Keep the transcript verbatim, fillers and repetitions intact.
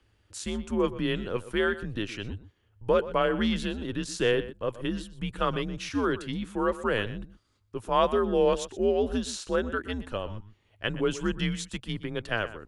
seemed to have been of fair condition, but by reason, it is said, of his becoming surety for a friend, the father lost all his slender income and was reduced to keeping a tavern.